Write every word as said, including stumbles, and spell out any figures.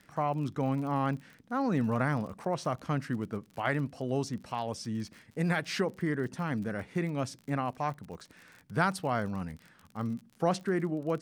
problems going on, not only in Rhode Island, across our country with the Biden-Pelosi policies in that short period of time that are hitting us in our pocketbooks. That's why I'm running. I'm frustrated with what's